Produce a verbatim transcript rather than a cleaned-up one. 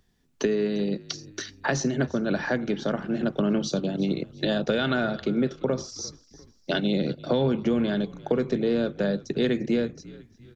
ت- حاسس ان احنا كنا لحق بصراحه ان احنا كنا نوصل يعني. يعني ضيعنا كميه فرص. يعني هو الجون يعني الكرة اللي هي بتاعت ايريك ديت،